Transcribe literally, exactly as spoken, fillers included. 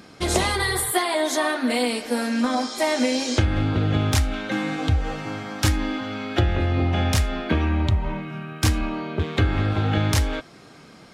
Je ne sais jamais comment t'aimer.